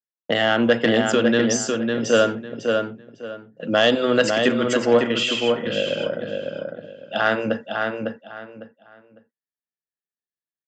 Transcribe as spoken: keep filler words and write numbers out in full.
يعني عندك الإنس والنمس مثلًا مثلًا مع إنه ناس كتير بتشوفه وِحِش آآ عندك عندك عندك عندك